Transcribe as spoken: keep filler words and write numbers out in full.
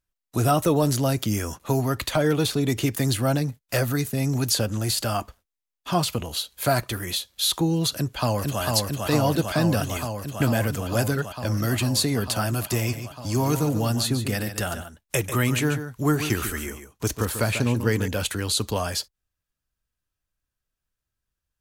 Without the ones like you, who work tirelessly to keep things running, everything would suddenly stop. Hospitals, factories, schools, and power and plants, power and they all depend on you. No matter the weather, emergency, or time of day, you're the ones who get it done. At Grainger, we're here for you with professional-grade industrial supplies.